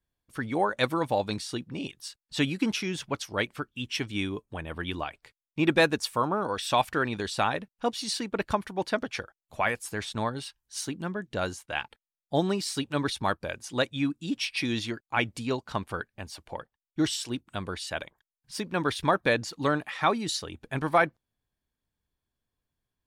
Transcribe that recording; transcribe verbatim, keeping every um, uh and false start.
for your ever-evolving sleep needs, so you can choose what's right for each of you whenever you like. Need a bed that's firmer or softer on either side? Helps you sleep at a comfortable temperature. Quiets their snores? Sleep Number does that. Only Sleep Number smart beds let you each choose your ideal comfort and support, your Sleep Number setting. Sleep Number smart beds learn how you sleep and provide